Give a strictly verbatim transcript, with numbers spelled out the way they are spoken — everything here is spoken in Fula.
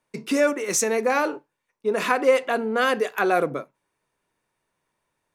kewɗi e Sénégal ina haɗe ɗannade alarba